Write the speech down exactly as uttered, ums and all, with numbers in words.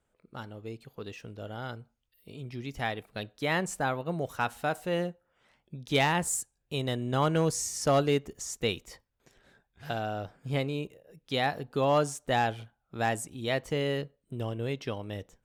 منابعی که خودشون دارن اینجوری تعریف میکنن. گنس در واقع مخفف gas in a nano-solid state، یعنی گاز در وضعیت نانو جامد.